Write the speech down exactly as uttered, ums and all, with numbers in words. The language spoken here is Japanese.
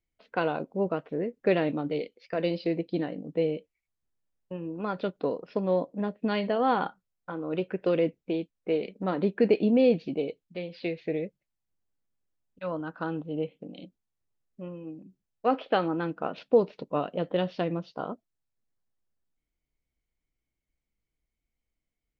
きからごがつぐらいまでしか練習できないので、うん、まあちょっとその夏の間は、あの、陸トレって言って、まあ陸でイメージで練習するような感じですね。うん。脇さんはなんかスポーツとかやってらっしゃいました？